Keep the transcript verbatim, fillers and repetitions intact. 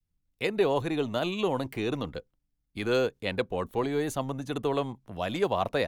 എന്റെ ഓഹരികൾ നല്ലോണം കേറുന്നുണ്ട്! ഇത് എന്റെ പോട്ട്ഫോളിയോയെ സംബന്ധിച്ചിടത്തോളം വലിയ വാർത്തയാ.